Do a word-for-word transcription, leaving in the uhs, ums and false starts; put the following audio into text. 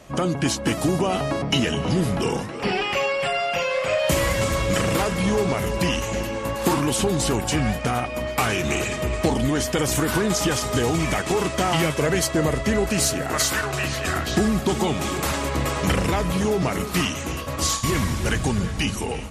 Habitantes de Cuba y el mundo. Radio Martí, por los once ochenta A M, por nuestras frecuencias de onda corta y a través de martí noticias punto com. Radio Martí, siempre contigo.